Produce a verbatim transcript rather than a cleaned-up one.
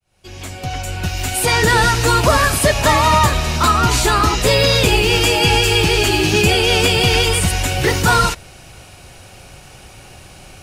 C'est le pouvoir super enchanté.